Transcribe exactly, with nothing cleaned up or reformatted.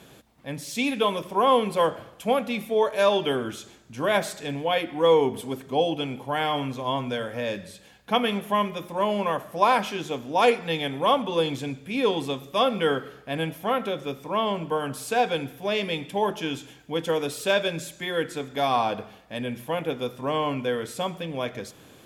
And seated on the thrones are twenty-four elders, dressed in white robes with golden crowns on their heads. Coming from the throne are flashes of lightning and rumblings and peals of thunder, and in front of the throne burn seven flaming torches, which are the seven spirits of God. And in front of the throne there is something like a